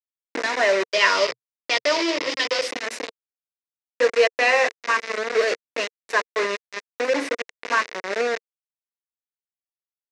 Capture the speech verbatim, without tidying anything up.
não é o ideal. Tem até um, um negocinho assim, eu vi até Manu, tem essa coisa, um filme de Manu,